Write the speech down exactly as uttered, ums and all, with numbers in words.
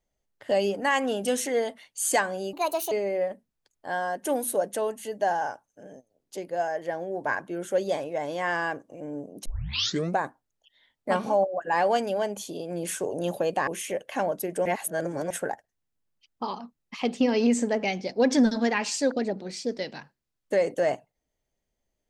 可以，那你就是想一个就是呃众所周知的嗯这个人物吧，比如说演员呀，嗯，行吧。然后我来问你问题，你数你回答不是，看我最终 guess 的能不能弄出来。哦，还挺有意思的感觉。我只能回答是或者不是，对吧？对对，